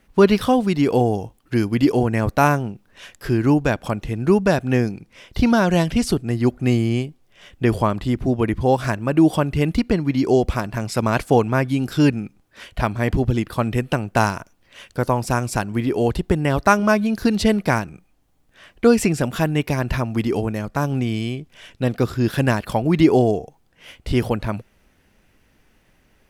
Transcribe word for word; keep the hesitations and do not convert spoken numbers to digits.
Vertical Video หรือวิดีโอแนวตั้งคือรูปแบบคอนเทนต์รูปแบบหนึ่งที่มาแรงที่สุดในยุคนี้โดยความที่ผู้บริโภคหันมาดูคอนเทนต์ที่เป็นวิดีโอผ่านทางสมาร์ทโฟนมากยิ่งขึ้นทำให้ผู้ผลิตคอนเทนต์ต่างๆก็ต้องสร้างสรรค์วิดีโอที่เป็นแนวตั้งมากยิ่งขึ้นเช่นกันโดยสิ่งสำคัญในการทำวิดีโอแนวตั้งนี้นั่นก็คือขนาดของวิดีโอที่คนทำ